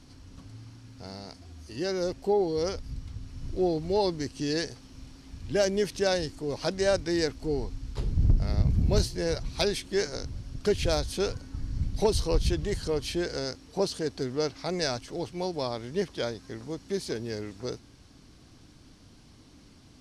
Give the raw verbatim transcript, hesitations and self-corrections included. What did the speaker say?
يلا كوه ومو بكي لا نفتاي كو حد يدير كو مثل حلش قشاس خوش خوش ديك خوش خوش خيتر حنياش اوس مو بار نفتاي كربو بيسنير ب